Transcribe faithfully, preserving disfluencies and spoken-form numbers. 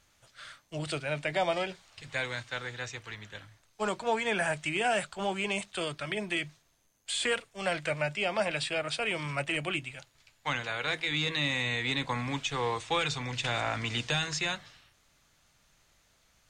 Un gusto tenerte acá, Manuel. ¿Qué tal? Buenas tardes, gracias por invitarme. Bueno, ¿cómo vienen las actividades? ¿Cómo viene esto también de ser una alternativa más en la ciudad de Rosario en materia política? Bueno, la verdad que viene, viene con mucho esfuerzo, mucha militancia.